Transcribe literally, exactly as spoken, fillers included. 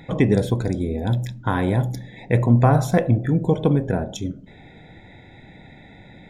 Nel corso della sua carriera, Aya è comparsa in più cortometraggi.